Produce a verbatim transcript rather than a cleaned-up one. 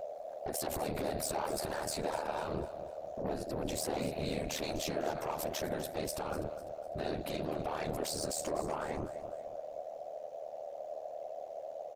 It's definitely good. So I was going to ask you that. Um, was, would you say you change your uh, profit triggers based on the game one buying versus a store buying?